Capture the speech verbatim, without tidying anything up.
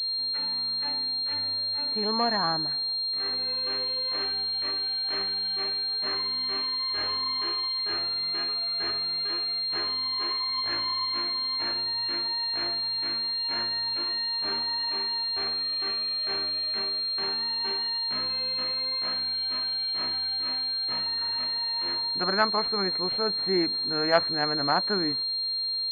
Filmorama. Dobar dan, poštovani slušalci, ja sam Nevena Matović.